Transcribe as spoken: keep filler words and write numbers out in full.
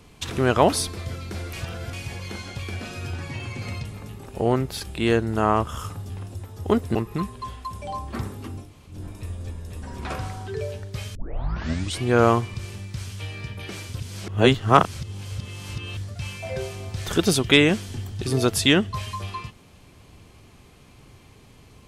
Gehen wir raus. Und gehen nach unten. unten. Wir müssen ja... Hi, ha. Drittes okay. Ist unser Ziel.